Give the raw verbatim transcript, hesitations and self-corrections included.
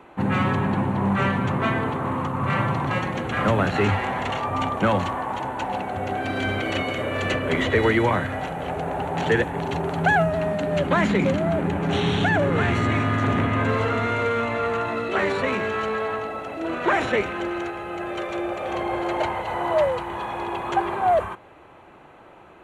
No, Lassie. No. No, you stay where you are. Stay there. Lassie! Lassie! Lassie! Lassie!